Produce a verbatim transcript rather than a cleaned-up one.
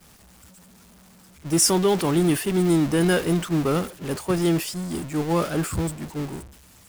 Descendante en ligne féminine d'Anna Ntumba, la troisième fille du roi Alphonse du Congo.